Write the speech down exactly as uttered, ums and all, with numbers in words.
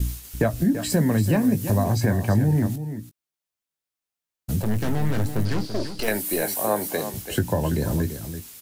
Ja yksi semmoinen jännittävä asia, mikä mun, mikä mun mielestä joku kenties anteen psykologian